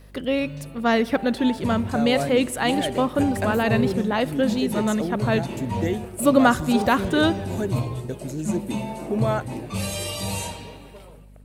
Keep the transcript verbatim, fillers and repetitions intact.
geregt, weil ich habe natürlich immer ein paar mehr Takes eingesprochen. Das war leider nicht mit Live-Regie, sondern ich habe halt so gemacht, wie ich dachte.